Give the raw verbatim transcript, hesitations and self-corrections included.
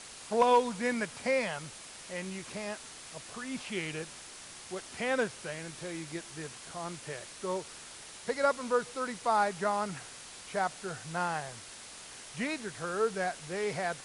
flows in the tan, and you can't appreciate it, what ten is saying, until you get the context. So pick it up in verse thirty-five, John chapter nine. Jesus heard that they had